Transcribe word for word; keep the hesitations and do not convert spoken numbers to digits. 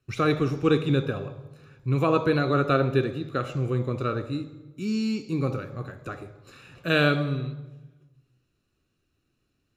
mostrar e depois vou pôr aqui na tela. Não vale a pena agora estar a meter aqui, porque acho que não vou encontrar aqui. E encontrei. Ok, está aqui. Um,